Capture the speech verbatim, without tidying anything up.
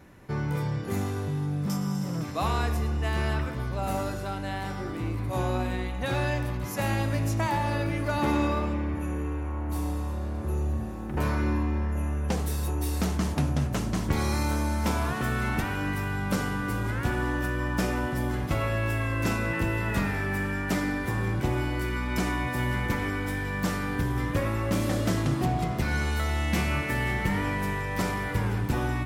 Bars that never close on every corner, cemetery road.